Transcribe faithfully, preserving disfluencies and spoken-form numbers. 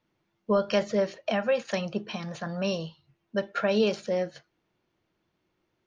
Work as if everything depends on me, but pray as if